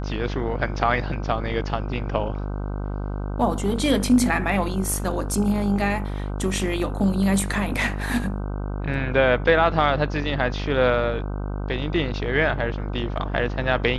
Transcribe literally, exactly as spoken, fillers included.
结束很长很长的一个长镜头。哇，我觉得这个听起来蛮有意思的，我今天应该就是有空应该去看一看。嗯，对，贝拉塔尔他最近还去了北京电影学院还是什么地方，还是参加北影